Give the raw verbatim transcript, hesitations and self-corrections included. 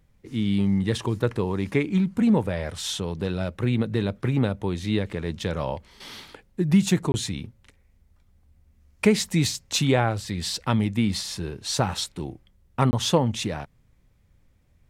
gli ascoltatori che il primo verso della prima, della prima poesia che leggerò dice così: Chestis ciasis amidis sastu annosoncia.